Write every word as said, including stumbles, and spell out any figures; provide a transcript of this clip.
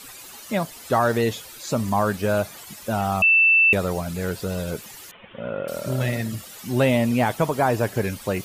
you know, Darvish, Samardzija, um, the other one. There's a uh, Lynn. Lynn, yeah, a couple guys I could inflate